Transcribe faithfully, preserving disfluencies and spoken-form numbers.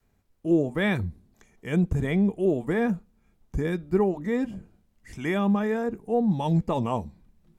Å V. En treng Å V til droger, sleameier og mangt annet.